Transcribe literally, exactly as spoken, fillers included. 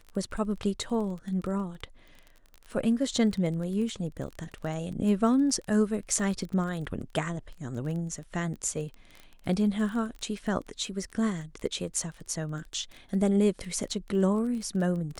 was probably tall and broad, for English gentlemen were usually built that way, and Yvonne's overexcited mind went galloping on the wings of fancy, and in her heart she felt that she was glad that she had suffered so much, and then lived through such a glorious moment